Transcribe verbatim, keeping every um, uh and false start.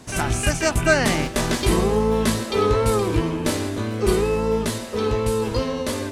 Ça c'est certain.